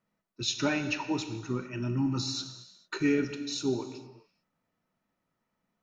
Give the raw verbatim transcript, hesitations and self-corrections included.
The strange horseman drew an enormous curved sword.